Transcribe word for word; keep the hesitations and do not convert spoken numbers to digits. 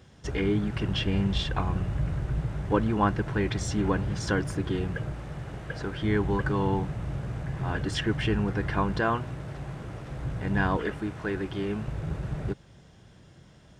A, you can change um, what you want the player to see when he starts the game. So here we'll go uh, description with a countdown, and now if we play the game,